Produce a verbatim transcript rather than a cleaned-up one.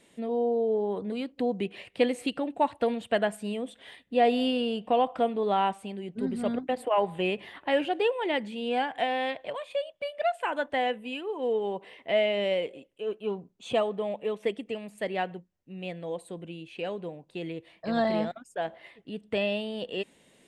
no, no YouTube, que eles ficam cortando uns pedacinhos e aí colocando lá assim no YouTube só pro Uhum. pessoal ver. Aí eu já dei uma olhadinha, é, eu achei bem engraçado até, viu? É, eu, eu- Sheldon, eu sei que tem um seriado menor sobre Sheldon, que ele é uma É. criança, e tem.